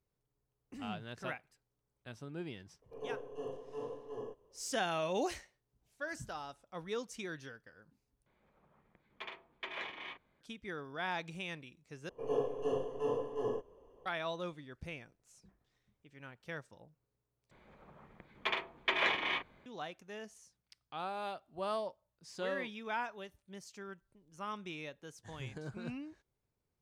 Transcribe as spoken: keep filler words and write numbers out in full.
Uh, and that's Correct. How, that's how the movie ends. Yeah. So, first off, a real tearjerker. Keep your rag handy, because this will dry all over your pants if you're not careful. You like this? Uh, well, so... Where are you at with Mister Zombie at this point? hmm?